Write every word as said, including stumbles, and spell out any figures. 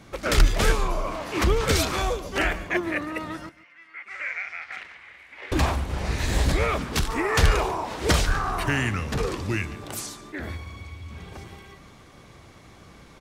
Kano wins.